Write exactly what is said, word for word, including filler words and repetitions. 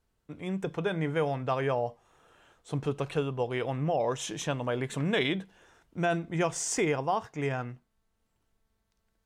Inte på den nivån där jag som puttar kuber i On Mars känner mig liksom nöjd. Men jag ser verkligen